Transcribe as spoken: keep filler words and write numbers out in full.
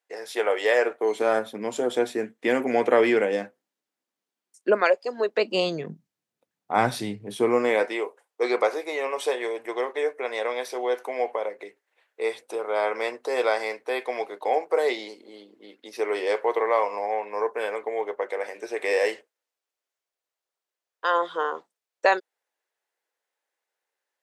es cielo abierto, o sea, no sé, o sea, tiene como otra vibra ya. Lo malo es que es muy pequeño. Ah, sí, eso es lo negativo. Lo que pasa es que yo no sé, yo, yo creo que ellos planearon ese web como para que este, realmente la gente como que compre y, y, y, y se lo lleve por otro lado, no, no lo planearon como que para que la gente se quede ahí. Ajá. También